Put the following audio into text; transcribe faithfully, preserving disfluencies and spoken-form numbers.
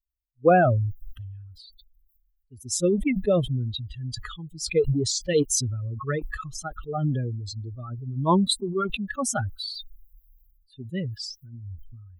Well, they asked, does the Soviet government intend to confiscate the estates of our great Cossack landowners and divide them amongst the working Cossacks? To this, Lenin replied,